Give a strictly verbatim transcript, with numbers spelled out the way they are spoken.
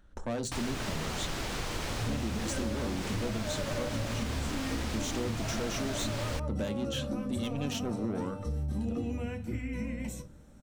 Prize to newcomers. Handing as they were with the buildings of Carthage, restored the treasures, the baggage, the ammunition of war,